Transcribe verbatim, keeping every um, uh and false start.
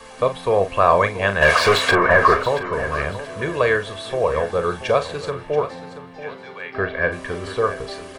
Subsoil plowing and access to agricultural land, new layers of soil that are just as important are added to the surface.